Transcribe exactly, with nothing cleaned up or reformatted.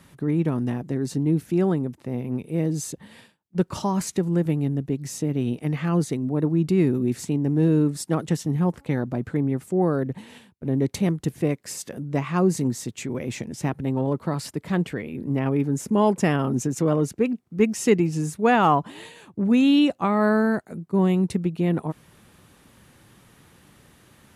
agreed on that. There's a new feeling of thing is the cost of living in the big city and housing. What do we do? We've seen the moves, not just in healthcare by Premier Ford, but an attempt to fix the housing situation. It's happening all across the country, now even small towns as well as big big cities as well. We are going to begin our